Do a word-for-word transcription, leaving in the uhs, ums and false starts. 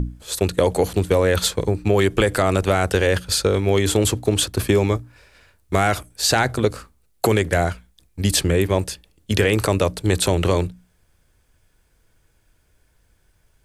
stond ik elke ochtend wel ergens op mooie plekken aan het water, ergens uh, mooie zonsopkomsten te filmen. Maar zakelijk kon ik daar niets mee, want iedereen kan dat met zo'n drone.